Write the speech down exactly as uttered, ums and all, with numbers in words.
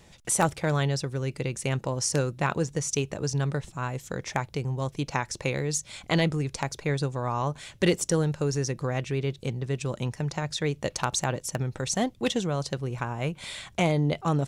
South Carolina is a really good example. So that was the state that was number five for attracting wealthy taxpayers, and I believe taxpayers overall, but it still imposes a graduated individual income tax rate that tops out at seven percent, which is relatively high. And on the